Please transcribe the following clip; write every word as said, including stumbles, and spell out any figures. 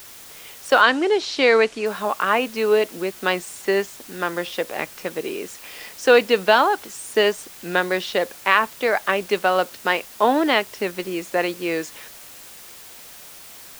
So I'm going to share with you how I do it with my S I S membership activities. So I developed S I S membership after I developed my own activities that I use.